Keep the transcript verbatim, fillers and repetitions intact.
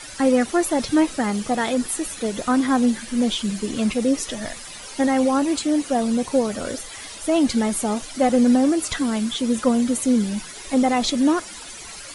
I therefore said to my friend that I insisted on having her permission to be introduced to her, and I wandered to and fro in the corridors, saying to myself that in a moment's time she was going to see me, and that I should not